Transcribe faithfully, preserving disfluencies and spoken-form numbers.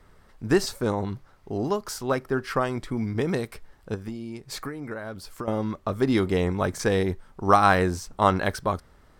This film looks like they're trying to mimic the screen grabs from a video game, like, say, Rise on Xbox.